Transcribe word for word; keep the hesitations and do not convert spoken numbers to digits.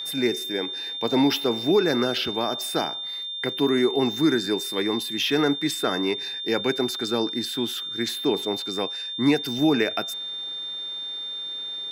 следствием, потому что воля нашего Отца, которую Он выразил в Своем Священном Писании, и об этом сказал Иисус Христос, Он сказал, нет воли Отца.